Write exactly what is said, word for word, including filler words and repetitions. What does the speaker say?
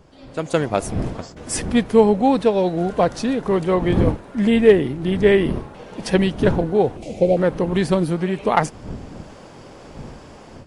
짬짬이 봤습니다. 스피드하고 저거하고 봤지? 그 저기 저 리레이, 리레이 재밌게 하고 그다음에 또 우리 선수들이 또 아